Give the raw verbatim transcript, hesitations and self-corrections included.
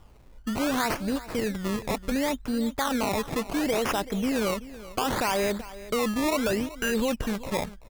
ਗੁਹਾਟੀ ਖੇਡਦੀ ਆਪਣੀਆਂ ਕੀਮਤਾਂ ਨਾਲ ਸੁਖੀ ਰਹਿ ਸਕਦੀ ਹੈ ਤਾਂ ਸ਼ਾਇਦ ਉਹਦੇ ਲਈ ਇਹੋ ਠੀਕ ਹੈ।